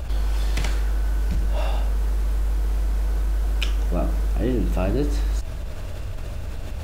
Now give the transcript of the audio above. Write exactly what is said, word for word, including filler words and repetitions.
Well, I didn't find it.